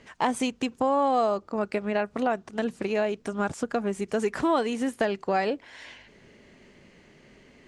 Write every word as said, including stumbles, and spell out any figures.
Así tipo, como que mirar por la ventana el frío y tomar su cafecito, así como dices tal cual.